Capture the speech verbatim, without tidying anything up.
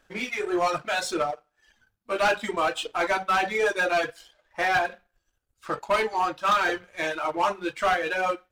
immediately want to mess it up, but not too much. I got an idea that I've had for quite a long time, and I wanted to try it out.